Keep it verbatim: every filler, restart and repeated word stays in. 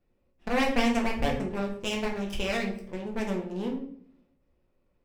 Some of my friends at my place will both stand on my chair and scream for their name.